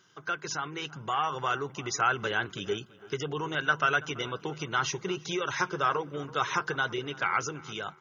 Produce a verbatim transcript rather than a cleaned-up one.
मक्का के सामने एक बाग वालों की मिसाल बयान की गई कि जब उन्होंने अल्लाह ताला की नेमतों की नाशुक्री की और हकदारों को उनका हक ना देने का आज़म किया